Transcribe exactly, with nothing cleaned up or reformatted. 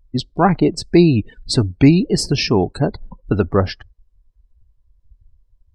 is brackets B. So B is the shortcut for the brushed